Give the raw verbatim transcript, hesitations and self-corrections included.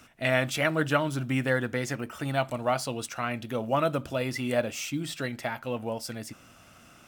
And Chandler Jones would be there to basically clean up when Russell was trying to go. One of the plays, he had a shoestring tackle of Wilson as he